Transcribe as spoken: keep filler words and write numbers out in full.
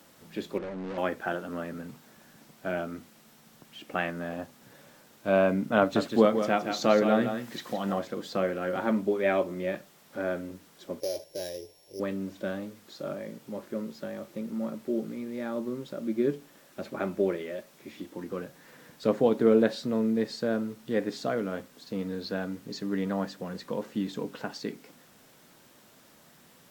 I've just got it on the iPad at the moment, um, just playing there. Um, and I've just, I've just worked, worked out the solo, solo, just quite a nice little solo. I haven't bought the album yet. Um, it's my birthday Wednesday, so my fiance I think might have bought me the album, so that'd be good. That's why I haven't bought it yet, because she's probably got it. So I thought I'd do a lesson on this, um, yeah, this solo, seeing as um, it's a really nice one. It's got a few sort of classic